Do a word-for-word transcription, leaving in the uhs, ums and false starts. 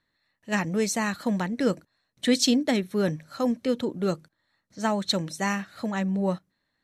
Gà nuôi ra không bán được, chuối chín đầy vườn không tiêu thụ được, rau trồng ra không ai mua.